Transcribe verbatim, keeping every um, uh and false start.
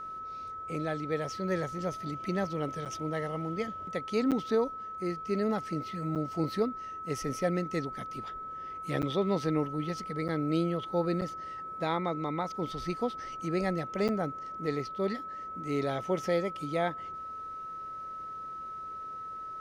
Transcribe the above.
en la liberación de las Islas Filipinas durante la Segunda Guerra Mundial. Aquí el museo eh, tiene una función, función esencialmente educativa y a nosotros nos enorgullece que vengan niños, jóvenes, damas, mamás con sus hijos y vengan y aprendan de la historia de la Fuerza Aérea que ya